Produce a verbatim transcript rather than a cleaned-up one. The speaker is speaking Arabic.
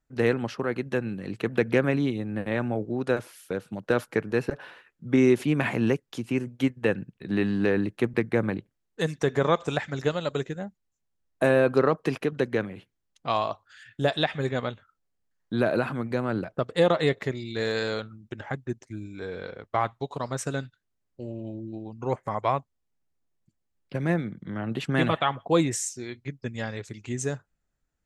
ده هي المشهورة جدا الكبدة الجملي، إن هي موجودة في في منطقة في كرداسة. ب- في محلات كتير جدا لل- للكبدة الجملي. انت جربت اللحم الجمل قبل كده؟ آه جربت الكبدة الجملي. اه. لا، لحم الجمل. لا، لحم الجمل لا. طب ايه رأيك ال- بنحدد ال- بعد بكرة مثلا ونروح مع بعض تمام، ما عنديش في مانع. مطعم كويس جدا يعني في الجيزة،